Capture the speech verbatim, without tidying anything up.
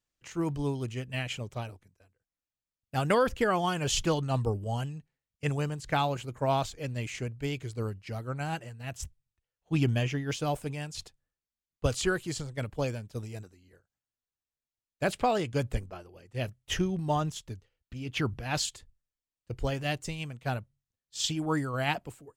true blue, legit national title contender. Now, North Carolina is still number one in women's college lacrosse, and they should be because they're a juggernaut, and that's who you measure yourself against. But Syracuse isn't going to play them until the end of the year. That's probably a good thing, by the way, to have two months to be at your best to play that team and kind of see where you're at before